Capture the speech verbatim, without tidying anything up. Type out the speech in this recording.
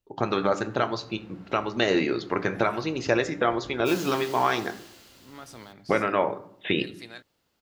Cuando vas en tramos, fin- tramos medios, porque en tramos iniciales y tramos finales es la misma vaina. Más o menos. Bueno, no, El sí. final.